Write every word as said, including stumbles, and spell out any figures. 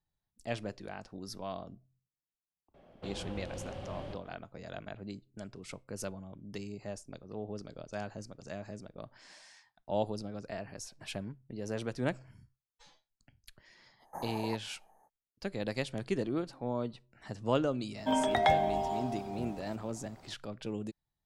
S betű áthúzva, és hogy miért ez lett a dollárnak a jele, mert hogy így nem túl sok köze van a D-hez, meg az O-hoz, meg az L-hez, meg az L-hez, meg a A-hoz, meg az R-hez sem, ugye az S betűnek. És tök érdekes, mert kiderült, hogy hát valamilyen szinten, mint mindig minden hozzánk is kapcsolódik